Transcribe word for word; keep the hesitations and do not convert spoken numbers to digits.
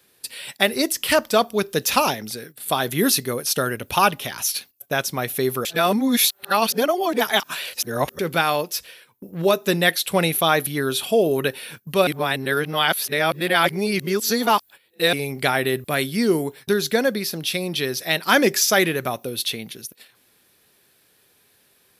And it's kept up with the times. Five years ago, it started a podcast. That's my favorite. About what the next twenty-five years hold, but being guided by you, there's going to be some changes, and I'm excited about those changes.